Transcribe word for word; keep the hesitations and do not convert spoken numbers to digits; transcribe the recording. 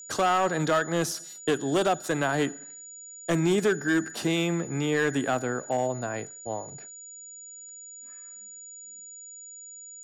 cloud and darkness, it lit up the night, and neither group came near the other all night long.